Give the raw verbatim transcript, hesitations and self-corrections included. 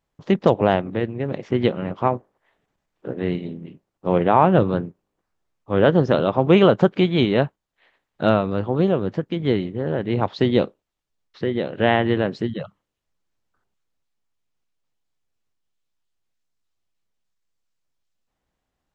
tiếp tục làm bên cái mảng xây dựng này không. Tại vì hồi đó là mình hồi đó thực sự là không biết là thích cái gì á. Ờ mình không biết là mình thích cái gì, thế là đi học xây dựng, xây dựng ra đi làm xây dựng.